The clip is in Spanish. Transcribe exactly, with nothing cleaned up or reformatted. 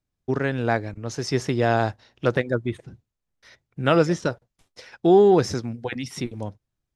Gurren Lagann. No sé si ese ya lo tengas visto. ¿No lo has visto? Uh, ese es buenísimo.